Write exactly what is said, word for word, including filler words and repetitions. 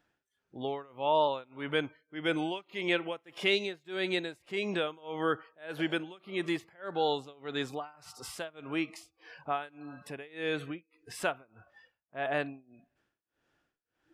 Lord of all. And we've been we've been looking at what the King is doing in his kingdom over as we've been looking at these parables over these last seven weeks. Uh, and today is week seven. And